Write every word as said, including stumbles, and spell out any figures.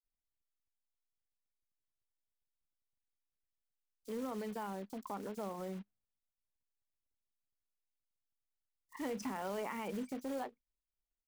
Đúng rồi, bây giờ thì không còn nữa rồi. Trời ơi, ai lại đi xe chất lượng.